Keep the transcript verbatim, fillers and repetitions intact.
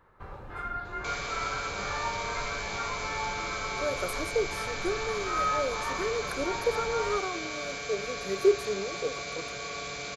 그러니까 사실 주변에 어 주변에 그렇게 사는 사람은 거기 되게 드문 것 같거든.